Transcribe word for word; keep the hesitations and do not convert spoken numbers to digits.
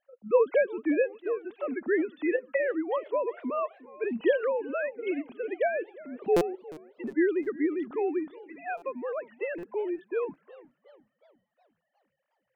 Those guys will do that still to some degree. You'll see that every once in a while will come out. But in general, ninety to eighty percent of the guys bowl in the beer league are beer league goalies. Maybe half of them are like standard goalies still.